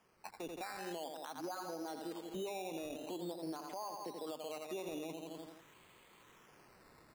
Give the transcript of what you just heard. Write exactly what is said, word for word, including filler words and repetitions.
quest'anno abbiamo una gestione con una forte collaborazione